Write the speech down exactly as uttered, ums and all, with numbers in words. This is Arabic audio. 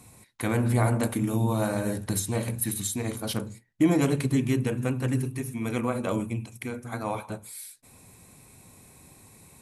كمان في عندك اللي هو تصنيع في تصنيع الخشب، في مجالات كتير جدا. فانت ليه تكتفي في مجال واحد او يكون تفكيرك في حاجه واحده؟